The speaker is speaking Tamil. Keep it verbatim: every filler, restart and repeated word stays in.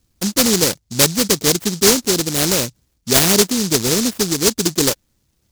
கம்பெனியில பட்ஜெட்டை குறைச்சுக்கிட்டே போறதுனால யாருக்கும் இங்க வேலை செய்யவே பிடிக்கல.